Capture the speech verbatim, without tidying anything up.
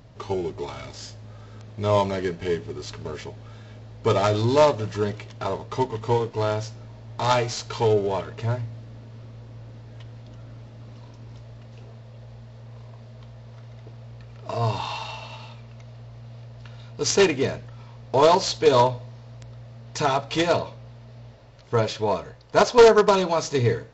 cola glass. No, I'm not getting paid for this commercial. But I love to drink out of a Coca-Cola glass ice cold water. Can I? Oh. Let's say it again. Oil spill, top kill, fresh water. That's what everybody wants to hear.